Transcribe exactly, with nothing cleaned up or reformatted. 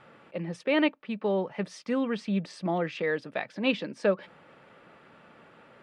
And Hispanic people have still received smaller shares of vaccinations. So